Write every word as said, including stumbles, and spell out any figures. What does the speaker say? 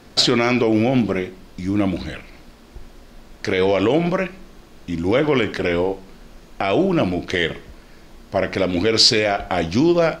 Creando a un hombre y una mujer. Creó al hombre y luego le creó a una mujer para que la mujer sea ayuda